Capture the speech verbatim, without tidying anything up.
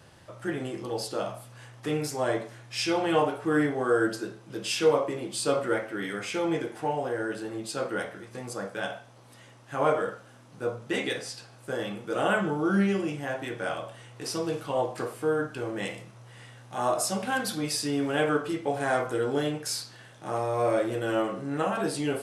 pretty neat little stuff. Things like, show me all the query words that, that show up in each subdirectory, or show me the crawl errors in each subdirectory, things like that. However, the biggest thing that I'm really happy about is something called preferred domain. Uh, sometimes we see whenever people have their links, uh, you know, not as uniform